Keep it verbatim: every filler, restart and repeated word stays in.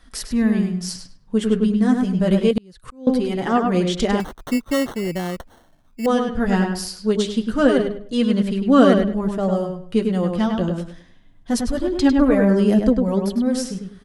experience, which would be nothing but a hideous cruelty and outrage to act too closely about. One, perhaps, which he could, even if he would, poor fellow, give no account of, has put him temporarily at the world's mercy.